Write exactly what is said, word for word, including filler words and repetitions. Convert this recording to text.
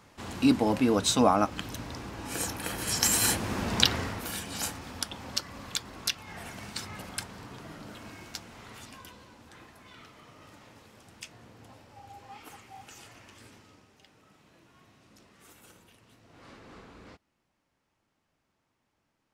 一波比我吃完了。